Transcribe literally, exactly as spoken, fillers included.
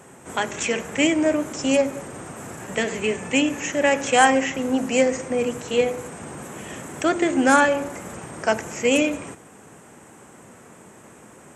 От черты на руке до звезды в широчайшей небесной реке, тот и знает, как цель